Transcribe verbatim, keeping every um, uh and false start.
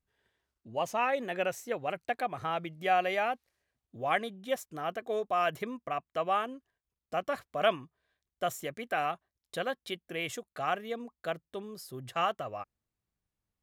वसाय् नगरस्य वर्टकमहाविद्यालयात् वाणिज्यस्नातकोपाधिं प्राप्तवान्, ततः परं तस्य पिता चलच्चित्रेषु कार्यं कर्तुं सुझातवान्।